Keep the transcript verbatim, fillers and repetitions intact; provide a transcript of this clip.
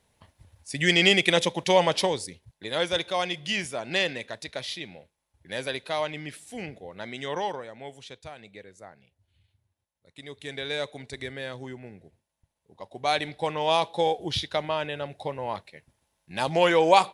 Sijui ni nini kinachokutoa machozi. Linaweza likawa ni giza nene katika shimo. Linaweza likawa ni mifungo na minyororo ya mwovu shetani gerezani. Lakini ukiendelea kumtegemea huyu Mungu, ukakubali mkono wako ushikamane na mkono wake, na moyo wako